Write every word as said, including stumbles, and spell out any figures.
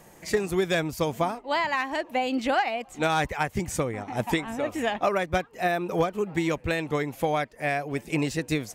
with them so far? Well, I hope they enjoy it. No, I, I think so, yeah. I think I so. Hope so. All right, but um, what would be your plan going forward uh, with initiatives